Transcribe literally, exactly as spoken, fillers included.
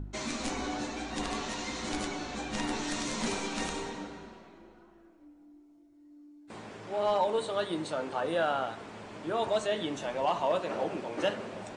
哇！我都想喺現場睇啊！如果我嗰時喺現場嘅話，後一定好唔同啫。